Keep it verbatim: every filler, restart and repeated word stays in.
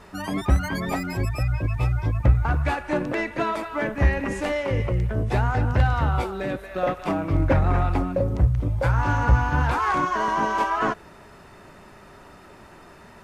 I've got to make up and say, Jah left up and gone. Ah.